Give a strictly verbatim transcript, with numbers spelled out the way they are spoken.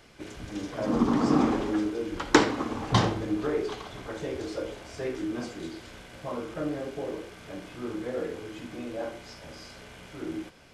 and the power of the individual. And grace to partake of such sacred mysteries upon the premier portal and through a burial which you gained access through